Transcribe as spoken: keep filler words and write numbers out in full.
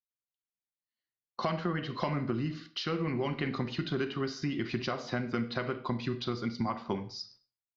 Contrary to common belief, children won't gain computer literacy if you just hand them tablet computers and smartphones.